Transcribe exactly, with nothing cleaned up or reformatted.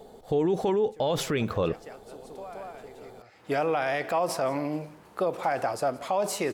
সৰু সৰু অশৃংখল 原来高层各派打算抛弃